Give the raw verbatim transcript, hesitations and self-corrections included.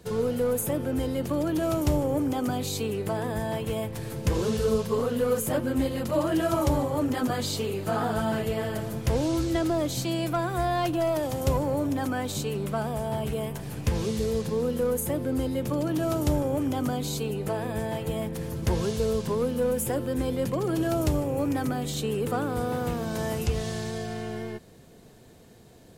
बोलो सब मिल बोलो ओम नमः शिवाय, बोलो बोलो सब मिल बोलो ओम नमः शिवाय, ओम नमः शिवाय, ओम नमः शिवाय, बोलो बोलो सब मिल बोलो ओम नमः शिवाय, बोलो बोलो सब मिल बोलो ओम नमः शिवाय।